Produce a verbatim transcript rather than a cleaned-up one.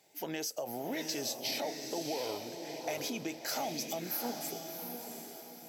Fruitfulness of riches choke the word, and he becomes unfruitful.